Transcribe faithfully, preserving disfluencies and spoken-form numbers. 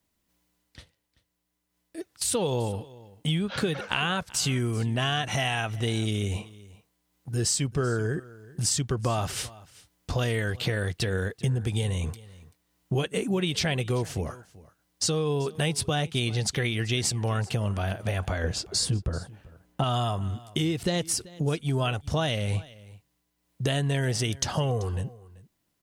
So you could opt to not have the the super the super buff player character in the beginning. What what are you trying to go for? So Night's Black Agent's great. You're Jason Bourne killing vi- vampires. Super. Um, if that's what you want to play, then there is a tone